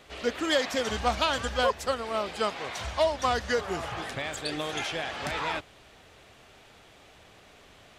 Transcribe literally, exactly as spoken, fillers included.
The creativity behind the back turnaround jumper. Oh my goodness. Pass in low to Shaq. Right hand.